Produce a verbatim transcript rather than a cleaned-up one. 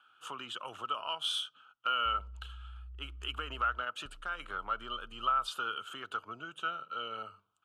verlies over de as. Uh, ik, ik weet niet waar ik naar heb zitten kijken, maar die, die laatste veertig minuten... Uh,